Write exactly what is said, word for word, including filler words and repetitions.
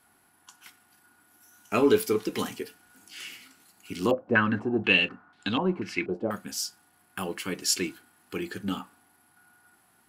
Al lifted up the blanket. He looked down into the bed, and all he could see was darkness. Al tried to sleep, but he could not.